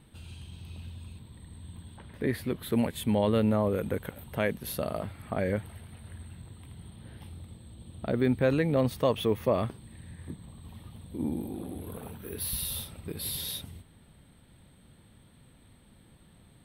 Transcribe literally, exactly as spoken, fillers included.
Place looks so much smaller now that the tide is uh, higher. I've been paddling non-stop so far. Ooh, this, this.